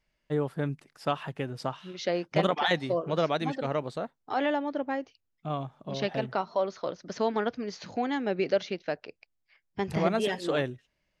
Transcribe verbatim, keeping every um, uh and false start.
ايوه فهمتك، صح كده صح. مش مضرب هيكلكع عادي، مضرب خالص، عادي مش مضرب. كهربا صح؟ اه لا لا، مضرب عادي. اه مش اه حلو. هيكلكع خالص خالص، بس هو مرات من السخونة ما بيقدرش يتفكك، فانت طب انا هديه اسالك على النار. سؤال،